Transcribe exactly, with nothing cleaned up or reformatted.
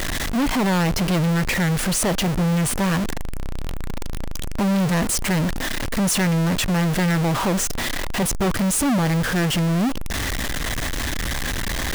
What had I to give in return for such a boon as that? Only that strength, concerning which my venerable host had spoken somewhat encouragingly.